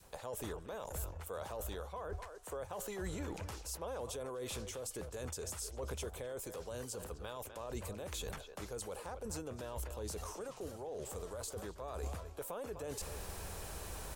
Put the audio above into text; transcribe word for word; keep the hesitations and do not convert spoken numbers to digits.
A healthier mouth for a healthier heart for a healthier you. Smile Generation trusted dentists look at your care through the lens of the mouth-body connection, because what happens in the mouth plays a critical role for the rest of your body. To find a dentist